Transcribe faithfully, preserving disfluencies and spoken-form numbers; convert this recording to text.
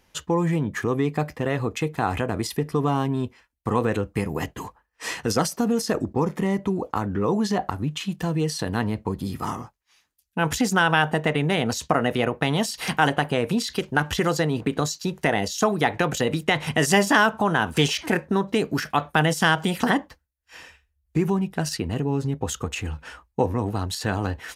rozpoložení člověka, kterého čeká řada vysvětlování, provedl piruetu. Zastavil se u portrétů a dlouze a vyčítavě se na ně podíval. Přiznáváte tedy nejen zpronevěru peněz, ale také výskyt nadpřirozených bytostí, které jsou, jak dobře víte, ze zákona vyškrtnuty už od padesátých let? Pivonika si nervózně poskočil. Omlouvám se, ale